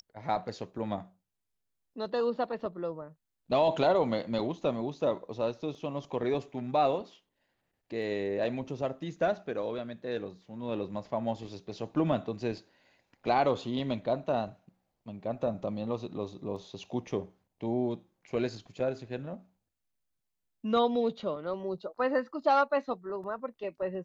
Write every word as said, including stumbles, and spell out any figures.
Ajá, Peso Pluma. ¿No te gusta Peso Pluma? No, claro, me, me gusta, me gusta. O sea, estos son los corridos tumbados, que hay muchos artistas, pero obviamente de los, uno de los más famosos es Peso Pluma. Entonces, claro, sí, me encantan. Me encantan, también los, los, los escucho. ¿Tú sueles escuchar ese género? No mucho, no mucho. Pues he escuchado a Peso Pluma porque pues es